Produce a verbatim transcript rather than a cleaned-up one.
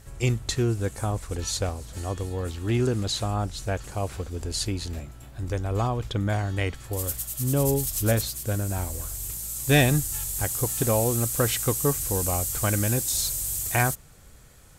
into the cow foot itself. In other words, really massage that cow foot with the seasoning, and then allow it to marinate for no less than an hour. Then I cooked it all in a pressure cooker for about twenty minutes. After